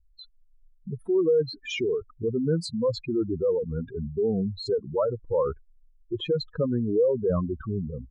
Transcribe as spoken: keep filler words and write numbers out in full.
The forelegs short, with immense muscular development and bone set wide apart, the chest coming well down between them.